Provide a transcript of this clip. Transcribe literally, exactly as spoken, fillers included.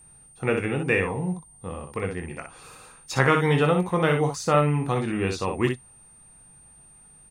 전해드리는 내용 어, 보내드립니다. 자가격리자는 코로나십구 확산 방지를 위해서 윗